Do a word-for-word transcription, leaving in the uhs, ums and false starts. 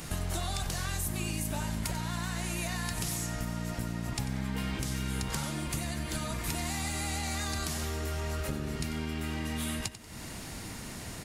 todas mis batallas, aunque no crea.